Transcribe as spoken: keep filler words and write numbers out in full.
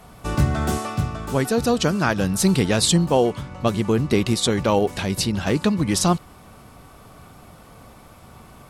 維州州長艾倫星期日宣布，墨爾本地鐵隧道提前喺今個月三